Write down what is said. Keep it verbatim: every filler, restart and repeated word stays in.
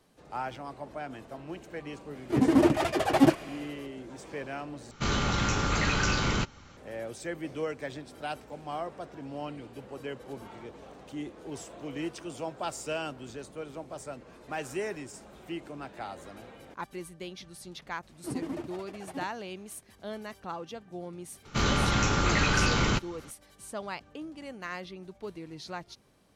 Haja um acompanhamento. Então, muito feliz por viver esse momento e esperamos é, o servidor que a gente trata como o maior patrimônio do poder público, que os políticos vão passando, os gestores vão passando, mas eles ficam na casa, né? A presidente do Sindicato dos Servidores da Alemes, Ana Cláudia Gomes, os servidores são a engrenagem do Poder Legislativo.